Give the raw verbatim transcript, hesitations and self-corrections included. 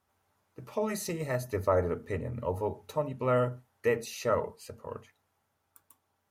The policy has divided opinion over Tony Blair's "Dead Show" support.